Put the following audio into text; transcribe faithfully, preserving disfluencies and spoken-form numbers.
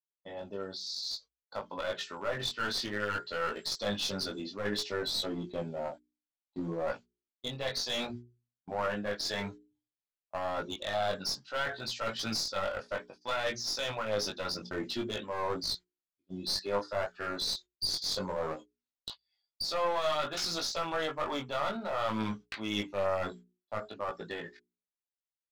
And there's a couple of extra registers here to extensions of these registers, so you can uh, do uh, indexing, more indexing. Uh, the add and subtract instructions uh, affect the flags the same way as it does in thirty-two bit modes. You can use scale factors similarly. So uh, this is a summary of what we've done. Um, we've uh, talked about the data